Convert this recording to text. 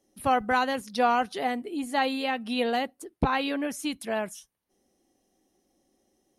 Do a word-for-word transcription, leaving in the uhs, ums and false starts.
for brothers George and Isaiah Gillett, pioneer settlers.